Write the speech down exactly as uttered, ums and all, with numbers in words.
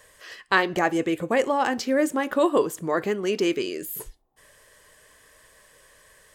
I'm Gavia Baker-Whitelaw, and here is my co-host, Morgan Lee Davies.